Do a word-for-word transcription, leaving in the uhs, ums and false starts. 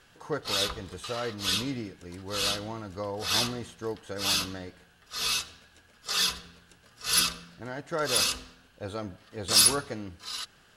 quick-like and deciding immediately where I want to go, how many strokes I want to make. And I try to, as I'm, as I'm working